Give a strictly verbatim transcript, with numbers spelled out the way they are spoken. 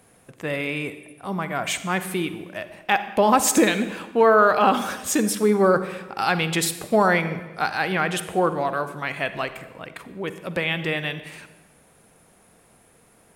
They, oh my gosh, my feet at Boston were, uh, since we were, I mean, just pouring, uh, you know, I just poured water over my head like like with abandon, and